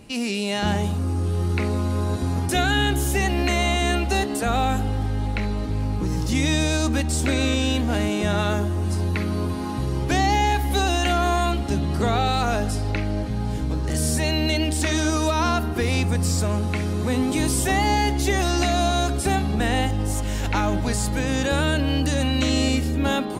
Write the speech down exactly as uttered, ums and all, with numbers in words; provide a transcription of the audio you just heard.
I'm dancing in the dark with you between my arms, barefoot on the grass, we're listening to our favorite song. When you said you looked a mess, I whispered underneath my breath,